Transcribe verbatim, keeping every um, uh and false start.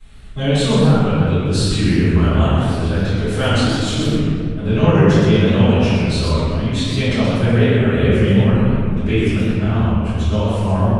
Now, it so happened at this period of my life that I took a fancy to swimming, and in order to gain a knowledge of the sort, I used to get up very early every morning and bathe in the canal, which was not far